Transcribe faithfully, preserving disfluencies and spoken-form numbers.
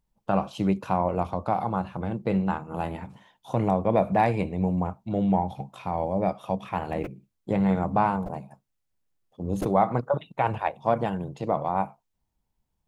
ตลอดชีวิตเขาแล้วเขาก็เอามาทำให้มันเป็นหนังอะไรเงี้ยครับคนเราก็แบบได้เห็นในมุมมองมุมมองของเขาว่าแบบเขาผ่านอะไรยังไงมาบ้างอะไรครับผมรู้สึกว่ามันก็เป็นการถ่ายทอดอย่างหนึ่งที่แบบว่า